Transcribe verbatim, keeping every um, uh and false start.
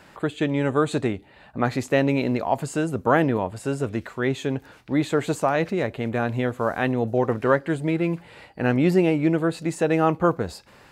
Christian University. I'm actually standing in the offices, the brand new offices of the Creation Research Society. I came down here for our annual Board of Directors meeting, and I'm using a university setting on purpose.